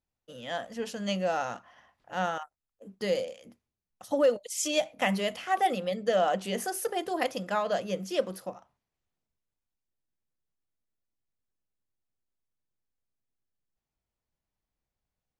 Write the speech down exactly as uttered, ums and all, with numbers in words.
就是那个呃，对，后会无期，感觉他在里面的角色适配度还挺高的，演技也不错。